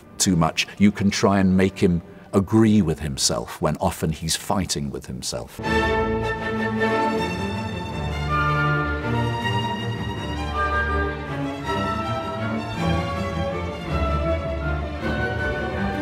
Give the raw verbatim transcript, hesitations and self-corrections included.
too much, you can try and make him agree with himself when often he's fighting with himself.